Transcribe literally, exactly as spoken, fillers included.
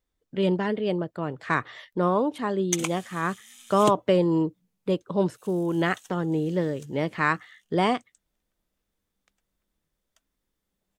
เรียนบ้านเรียนมาก่อนค่ะ น้องชาลีนะคะ ก็เป็นเด็ก Homeschool ณ ตอนนี้เลยนะคะ และ